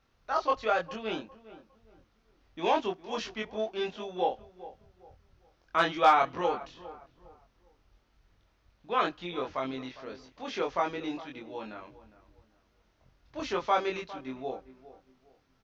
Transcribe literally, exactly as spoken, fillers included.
That's what you are doing. You want to push people into war, and you are abroad. Go and kill your family first. Push your family into the war now. Push your family to the war.